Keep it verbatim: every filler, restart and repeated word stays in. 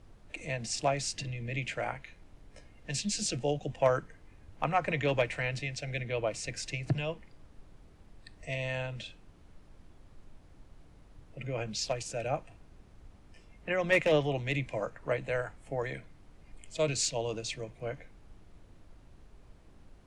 and slice to new MIDI track. And since it's a vocal part, I'm not going to go by transients, I'm going to go by sixteenth note. And I'll go ahead and slice that up. And it'll make a little MIDI part right there for you. So I'll just solo this real quick.